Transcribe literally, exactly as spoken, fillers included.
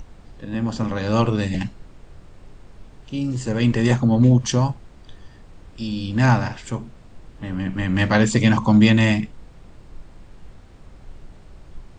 Tenemos alrededor de quince, veinte días como mucho. Y nada, yo me, me- me- me parece que nos conviene